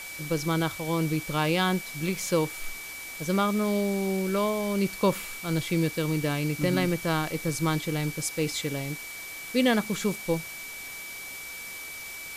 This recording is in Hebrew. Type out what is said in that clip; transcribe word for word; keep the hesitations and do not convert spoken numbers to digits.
בזמן האחרון והתראיינת בלי סוף. אז אמרנו, לא נתקוף אנשים יותר מדי, ניתן mm-hmm. להם את, ה, את הזמן שלהם, את הספייס שלהם. והנה אנחנו שוב פה.